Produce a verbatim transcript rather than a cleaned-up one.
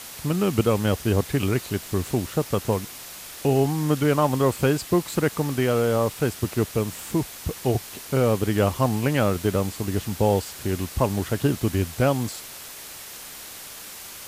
Men nu bedömer jag att vi har tillräckligt för att fortsätta ett tag. Om du är en användare av Facebook så rekommenderar jag Facebookgruppen F U P och övriga handlingar. Det är den som ligger som bas till Palmemordsarkivet och det är den